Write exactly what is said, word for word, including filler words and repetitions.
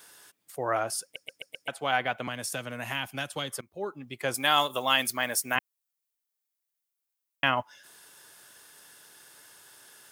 for us. That's why I got the minus seven and a half. And that's why it's important, because now the line's minus nine. Now,